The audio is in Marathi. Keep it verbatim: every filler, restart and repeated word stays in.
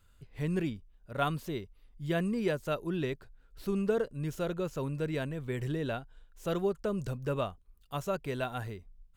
हेन्री, रामसे यांनी याचा उल्लेख सुंदर निसर्गसौंदर्याने वेढलेला सर्वोत्तम धबधबा असा केला आहे.